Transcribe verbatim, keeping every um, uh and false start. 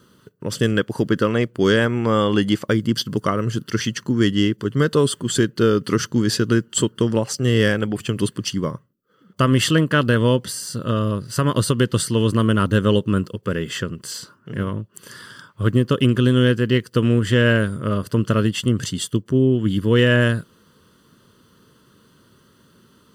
vlastně nepochopitelný pojem, lidi v í té předpokládám, že trošičku vědí. Pojďme to zkusit trošku vysvětlit, co to vlastně je nebo v čem to spočívá. Ta myšlenka DevOps, sama o sobě to slovo znamená Development Operations. Jo. Hodně to inklinuje tedy k tomu, že v tom tradičním přístupu vývoje